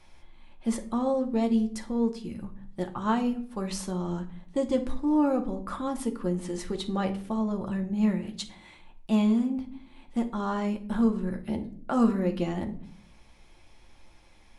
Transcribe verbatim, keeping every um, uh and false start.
has already told you that I foresaw the deplorable consequences which might follow our marriage, and that I, over and over again,